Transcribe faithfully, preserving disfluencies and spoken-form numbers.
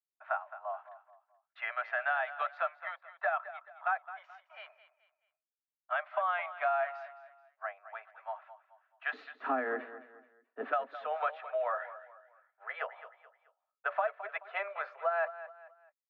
Wallah, James and I got some good tawhid practice in. I'm fine, guys. Rain waved them off. Just tired. It felt so much more real. The fight with the kin was last